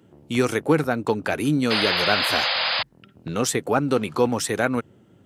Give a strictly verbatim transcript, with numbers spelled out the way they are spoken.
y os recuerdan con cariño y añoranza. No sé cuándo ni cómo será nuestro